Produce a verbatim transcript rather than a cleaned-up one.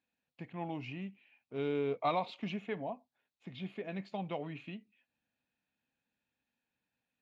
Technologie. Euh, alors, ce que j'ai fait, moi, c'est que j'ai fait un extender Wi-Fi